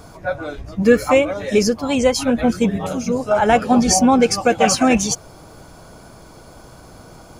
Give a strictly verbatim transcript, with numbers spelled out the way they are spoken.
De fait, les autorisations contribuent toujours à l'agrandissement d'exploitations existantes.